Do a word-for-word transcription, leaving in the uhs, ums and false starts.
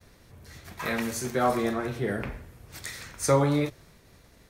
And this is Belvian right here. So when you